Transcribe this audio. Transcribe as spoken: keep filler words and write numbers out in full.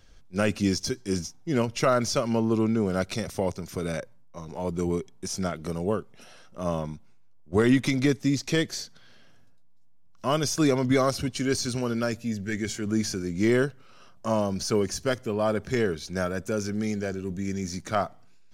Nike is to, is you know trying something a little new, and I can't fault them for that. Um, although it's not gonna work. Um, where you can get these kicks, honestly, I'm gonna be honest with you. This is one of Nike's biggest release of the year, um, so expect a lot of pairs. Now that doesn't mean that it'll be an easy cop.